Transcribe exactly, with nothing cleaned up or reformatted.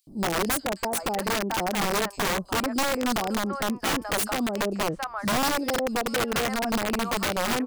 ಎರಡು ಸಪಾಟ್ ಪಾಡಿ ಅಂತ ಭಯಕ್ಕೆ ಹುಡುಗಿಯರಿಂದ ನಮ್ ಕಂಪನಿ ಕೆಲಸ ಮಾಡೋರ್ಗೆ ಡಿಎಲ್ಗಳೇ ಬರ್ದೇ ಇರೋ ಹಾಗೆ ಮಾಡಿಟ್ಟಿದ್ದಾರೆ. ನಮ್